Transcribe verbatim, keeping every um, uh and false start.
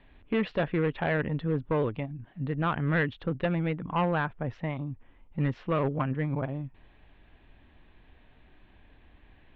Here Stuffy retired into his bowl again, and did not emerge till Demi made them all laugh by saying, in his slow, wondering way,